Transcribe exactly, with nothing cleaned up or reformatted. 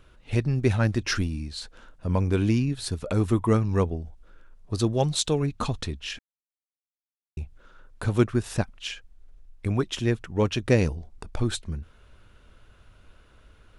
Hidden behind the trees, among the leaves of overgrown rubble, was a one-storey cottage covered with thatch, in which lived Roger Gale, the postman.